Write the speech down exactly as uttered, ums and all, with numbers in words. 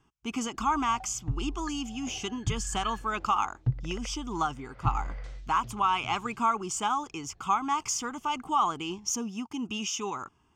Because at CarMax, we believe you shouldn't just settle for a car. You should love your car. That's why every car we sell is CarMax certified quality, so you can be sure.